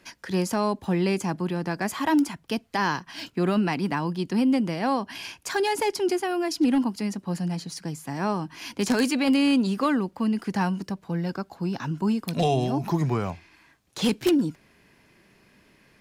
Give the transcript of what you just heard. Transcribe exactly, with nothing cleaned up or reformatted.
그래서 벌레 잡으려다가 사람 잡겠다 이런 말이 나오기도 했는데요. 천연살충제 사용하시면 이런 걱정에서 벗어나실 수가 있어요. 근데 저희 집에는 이걸 놓고는 그 다음부터 벌레가 거의 안 보이거든요. 어, 그게 뭐예요? 계피입니다.